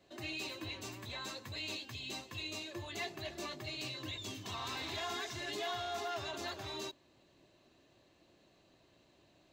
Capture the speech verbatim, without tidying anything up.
Ходили, якби дівки гулять не ходили, а я жирнява.